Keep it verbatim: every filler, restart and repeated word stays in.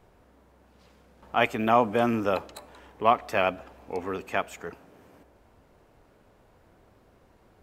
I can now bend the lock tab over the cap screw.